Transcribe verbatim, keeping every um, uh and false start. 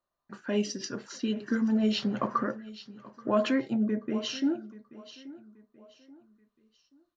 Phases of seed germination occur: water imbibition,